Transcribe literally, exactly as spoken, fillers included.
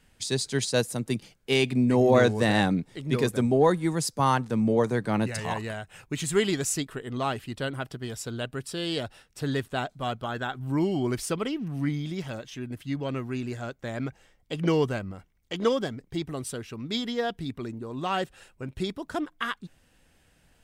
sister says something, ignore, ignore them, them. Ignore because them. The more you respond, the more they're gonna yeah, talk. Yeah, yeah, which is really the secret in life. You don't have to be a celebrity uh, to live that by by that rule. If somebody really hurts you, and if you want to really hurt them, ignore them. Ignore them. People on social media, people in your life. When people come at you.